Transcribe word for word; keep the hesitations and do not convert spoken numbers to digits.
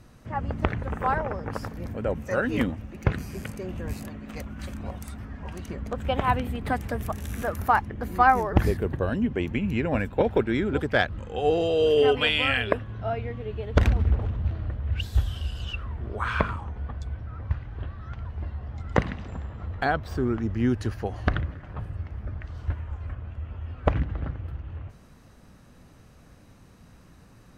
Have you touched the fireworks? Yeah. Oh, they'll burn you. Because it's dangerous when you get too close. Over here. What's gonna happen if you touch the the, fi the fireworks? They could burn you, baby. You don't want any cocoa, do you? Look at that. Oh, man. You. Oh, you're gonna get a cocoa. Wow. Absolutely beautiful.